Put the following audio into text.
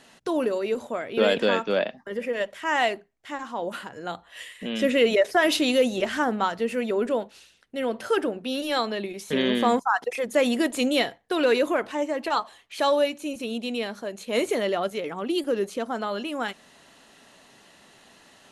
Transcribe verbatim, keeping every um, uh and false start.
逗留一会儿，因为它就是太太好玩了，嗯、就是也算是一个遗憾吧，就是有一种那种特种兵一样的旅行方法，嗯、就是在一个景点逗留一会儿，拍一下照，稍微进行一点点很浅显的了解，然后立刻就切换到了另外。